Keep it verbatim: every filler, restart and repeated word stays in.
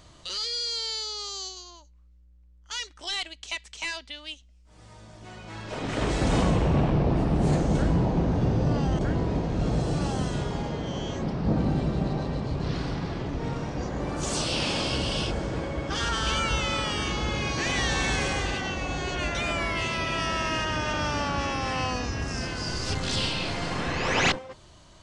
Ooh! I'm glad we kept Cow Dewey.